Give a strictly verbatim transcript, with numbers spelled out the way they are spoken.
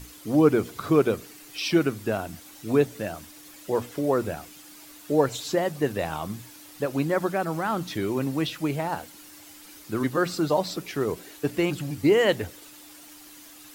would have, could have, should have done with them or for them or said to them that we never got around to and wish we had. The reverse is also true. The things we did